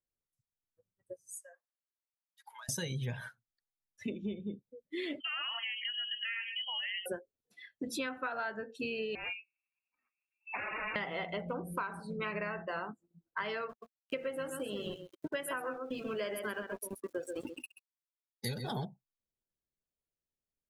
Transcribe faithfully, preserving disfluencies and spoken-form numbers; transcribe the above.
Meu Deus do céu. Começa aí já. Tu tinha falado que é, é tão fácil de me agradar. Aí eu fiquei pensando assim, eu pensava que mulheres não eram tão confusas assim. Eu não.